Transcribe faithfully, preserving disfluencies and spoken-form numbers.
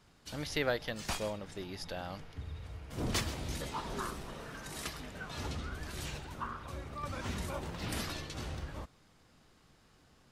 Let me see if I can throw one of these down.